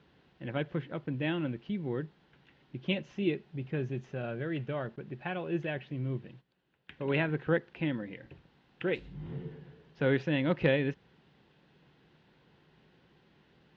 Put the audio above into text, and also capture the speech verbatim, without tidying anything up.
And if I push up and down on the keyboard, you can't see it because it's uh, very dark, but the paddle is actually moving. But we have the correct camera here. Great. So you're saying, okay, this